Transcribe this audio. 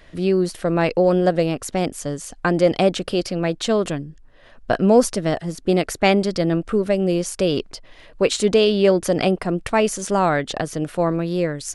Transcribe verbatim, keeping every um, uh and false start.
used for my own living expenses and in educating my children, but most of it has been expended in improving the estate, which today yields an income twice as large as in former years.